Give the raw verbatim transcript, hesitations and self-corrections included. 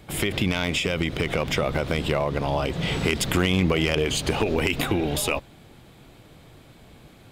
fifty-nine Chevy pickup truck I think y'all are gonna like. It's green, but yet it's still way cool. So